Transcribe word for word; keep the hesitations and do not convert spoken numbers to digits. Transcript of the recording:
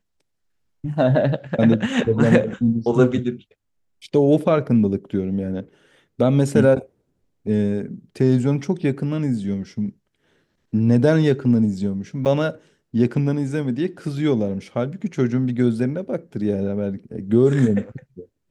Ben de bir problem yaşamak istemiyorum. Olabilir. İşte o farkındalık diyorum yani. Ben Hı. mesela e, televizyonu çok yakından izliyormuşum. Neden yakından izliyormuşum? Bana yakından izleme diye kızıyorlarmış. Halbuki çocuğun bir gözlerine baktır yani. Belki görmüyor.